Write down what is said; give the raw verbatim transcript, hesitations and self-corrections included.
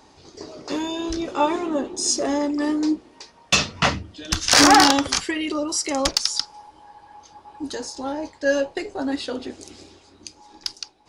And you iron it, and then you have pretty little scallops, just like the pink one I showed you.